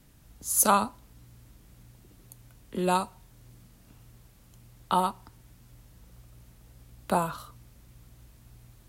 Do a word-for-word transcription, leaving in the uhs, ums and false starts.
sa, la, a, par.